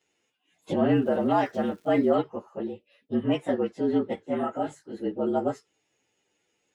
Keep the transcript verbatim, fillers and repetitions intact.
tema ümber on laekunud palju alkoholi ning metsakutt usub, et tema karskus võib olla vastu